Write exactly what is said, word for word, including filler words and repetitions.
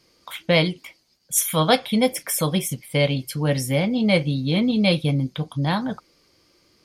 Qbel-d, sfeḍ akken ad tekkseḍ isebtar yettwarzan, inadiyen, inagan n tuqqna akked